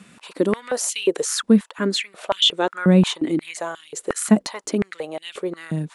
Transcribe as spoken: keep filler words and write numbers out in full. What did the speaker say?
He could almost see the swift answering flash of admiration in his eyes that set her tingling in every nerve.